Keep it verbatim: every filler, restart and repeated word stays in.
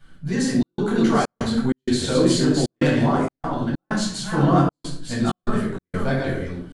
This local tricycle, which is so simple and light, lasts for months and is not difficult effective.